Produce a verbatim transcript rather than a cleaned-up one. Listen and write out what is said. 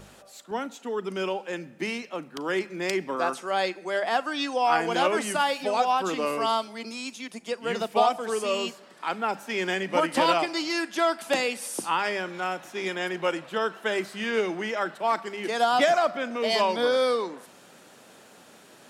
Scrunch toward the middle and be a great neighbor. That's right. Wherever you are, I whatever site you're watching from, we need you to get rid you of the buffer for seat. Those. I'm not seeing anybody We're get talking up. to you, jerkface. I am not seeing anybody. Jerkface, you. We are talking to you. Get up. Get up and move and over. move.